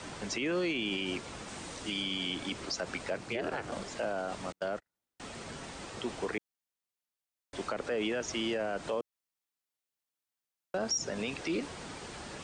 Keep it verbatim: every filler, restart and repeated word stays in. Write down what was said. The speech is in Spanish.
vencido y, y, y pues a picar piedra, ¿no? O sea, mandar tu currículum, tu carta de vida así a todos en LinkedIn